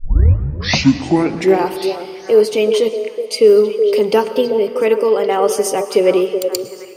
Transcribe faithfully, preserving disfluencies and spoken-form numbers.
Draft. It was changed to conducting the critical analysis activity.